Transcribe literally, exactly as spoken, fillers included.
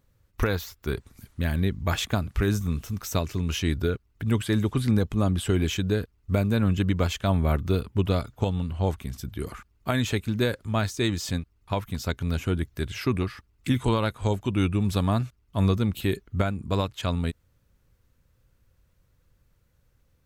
Press'ti. Yani başkan, president'ın kısaltılmışıydı. bin dokuz yüz elli dokuz yılında yapılan bir söyleşide benden önce bir başkan vardı, bu da Coleman Hawkins'ti diyor. Aynı şekilde Miles Davis'in Hawkins hakkında söyledikleri şudur. İlk olarak Hawk'u duyduğum zaman anladım ki ben balat çalmayı